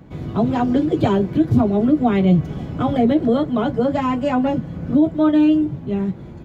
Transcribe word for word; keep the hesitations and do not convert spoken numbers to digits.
Ông ông đứng cái chờ trước phòng ông nước ngoài này, ông này mới mở mở cửa ra, cái ông nói good morning, dạ.